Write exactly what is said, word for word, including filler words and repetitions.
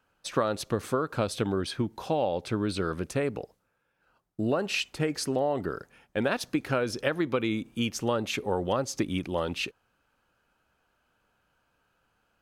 Restaurants prefer customers who call to reserve a table. Lunch takes longer, and that's because everybody eats lunch or wants to eat lunch